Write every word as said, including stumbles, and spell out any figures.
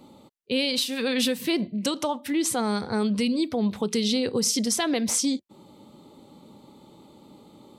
Et je, je fais d'autant plus un, un déni pour me protéger aussi de ça, même si